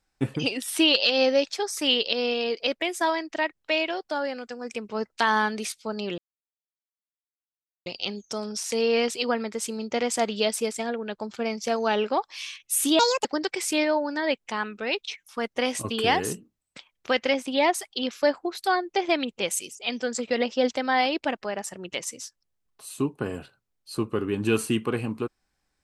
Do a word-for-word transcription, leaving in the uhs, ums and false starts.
Sí, eh, de hecho sí, eh, he pensado entrar, pero todavía no tengo el tiempo tan disponible. Entonces, igualmente sí me interesaría si hacen alguna conferencia o algo. Sí, te cuento que sí he ido una de Cambridge, fue tres Ok. días, fue tres días y fue justo antes de mi tesis. Entonces yo elegí el tema de ahí para poder hacer mi tesis. Súper, súper bien. Yo sí, por ejemplo.